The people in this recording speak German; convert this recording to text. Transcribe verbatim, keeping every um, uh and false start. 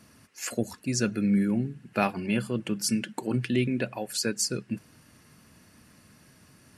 Frucht dieser Bemühungen waren mehrere Dutzend grundlegende Aufsätze und